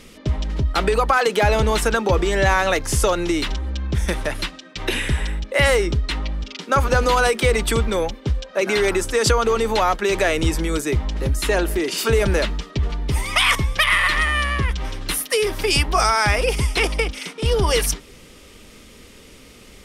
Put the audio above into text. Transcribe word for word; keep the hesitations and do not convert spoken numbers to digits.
And big up all the girls who know say them boy being long like Sunday. Hey, enough of them don't like hear the truth no. Like the radio station don't even want to play Guyanese music. Them selfish. Flame them. Stevie boy, you is